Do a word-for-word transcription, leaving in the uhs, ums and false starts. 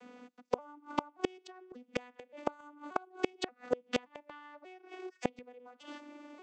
Thank you very much.